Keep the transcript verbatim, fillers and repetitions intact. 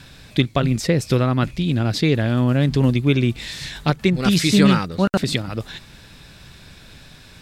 il palinsesto dalla mattina alla sera, è veramente uno di quelli attentissimi, un affezionato, un affezionato.